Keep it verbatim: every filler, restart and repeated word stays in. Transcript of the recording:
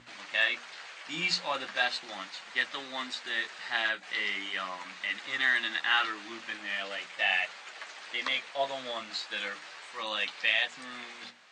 Okay, these are the best ones. Get the ones that have a um, an inner and an outer loop in there like that. They make other ones that are for like bathrooms,